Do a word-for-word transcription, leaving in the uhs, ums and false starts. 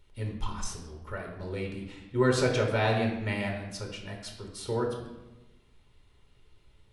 "Impossible," cried Milady. "You are such a valiant man and such an expert swordsman."